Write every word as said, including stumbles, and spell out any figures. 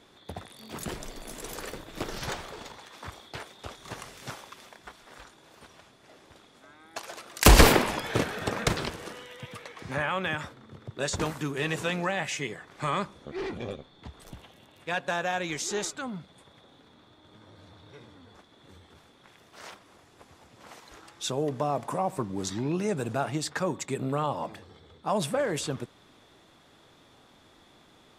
Now, now, let's don't do anything rash here, huh? Got that out of your system? So old Bob Crawford was livid about his coach getting robbed. I was very sympathetic.